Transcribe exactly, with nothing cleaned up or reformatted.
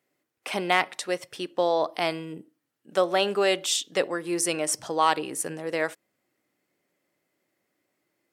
connect with people, and the language that we're using is Pilates, and they're there.